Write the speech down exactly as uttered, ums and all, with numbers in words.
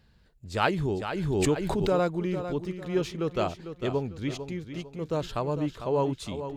যাইহোক, চক্ষুতারাগুলির প্রতিক্রিয়াশীলতা এবং দৃষ্টির তীক্ষ্ণতা স্বাভাবিক হওয়া উচিত।